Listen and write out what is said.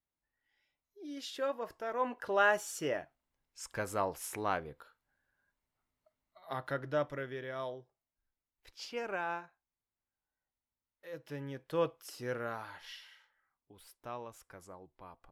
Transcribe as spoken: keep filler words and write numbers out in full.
«Еще во втором классе», — сказал Славик. «А когда проверял?» «Вчера». «Это не тот тираж», — устало сказал папа.